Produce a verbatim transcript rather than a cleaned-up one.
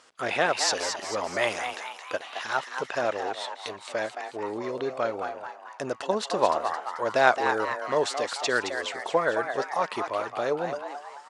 I have said well-manned, but half the paddles, in fact, were wielded by women, and the post of honor, or that where most dexterity was required, was occupied by a woman.